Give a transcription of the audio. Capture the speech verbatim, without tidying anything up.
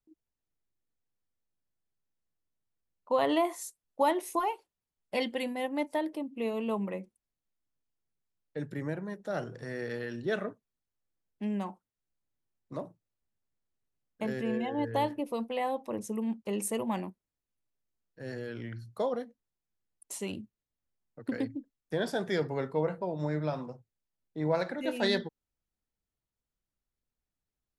¿Cuál es, cuál fue el primer metal que empleó el hombre? El primer metal, eh, el hierro, No. ¿no? El primer metal Eh, que fue empleado por el ser, hum- el ser humano. el cobre, Sí. ok. Tiene sentido porque el cobre es como muy blando. Igual creo que fallé. Sí.